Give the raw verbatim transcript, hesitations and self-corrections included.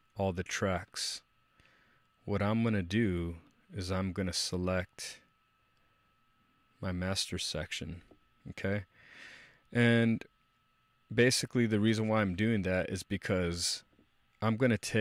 all the tracks. What I'm going to do is I'm going to select my master section, okay? And basically the reason why I'm doing that is because I'm going to take